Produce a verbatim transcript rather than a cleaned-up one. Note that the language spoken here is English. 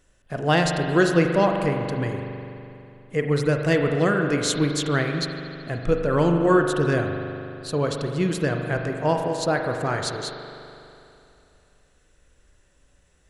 At last a grisly thought came to me. It was that they would learn these sweet strains and put their own words to them, so as to use them at the awful sacrifices.